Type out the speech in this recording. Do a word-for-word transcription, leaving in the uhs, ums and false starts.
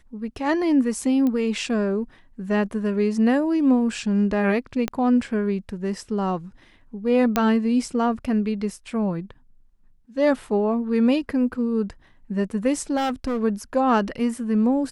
We can in the same way show that there is no emotion directly contrary to this love, whereby this love can be destroyed. Therefore, we may conclude that this love towards God is the most